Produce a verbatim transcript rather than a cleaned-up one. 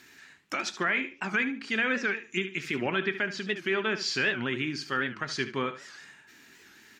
That's great. I think, you know, if you want a defensive midfielder, certainly he's very impressive. But